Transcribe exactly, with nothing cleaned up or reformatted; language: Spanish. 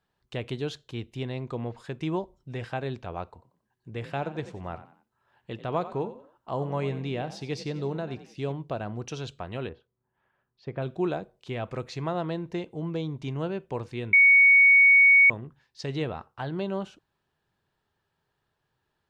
que aquellos que tienen como objetivo dejar el tabaco, dejar de fumar. El tabaco, aún hoy en día, sigue siendo una adicción para muchos españoles. Se calcula que aproximadamente un veintinueve por ciento se lleva al menos